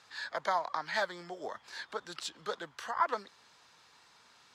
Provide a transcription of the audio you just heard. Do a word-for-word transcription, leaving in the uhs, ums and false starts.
about um, having more. But the, but the problem